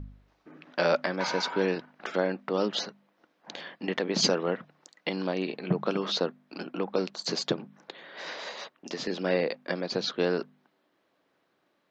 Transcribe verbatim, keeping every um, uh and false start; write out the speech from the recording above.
uh, M S S Q L twelve database server in my localhost local system. This is my M S S Q L